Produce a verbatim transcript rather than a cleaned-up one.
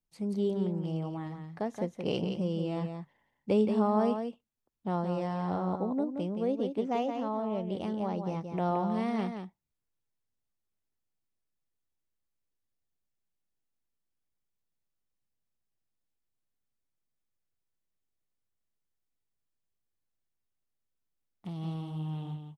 sinh viên mình nghèo mà, có sự kiện thì à, đi thôi. Rồi à, uống nước miễn phí thì cứ lấy thôi, rồi đi ăn quà vặt đồ ha. À,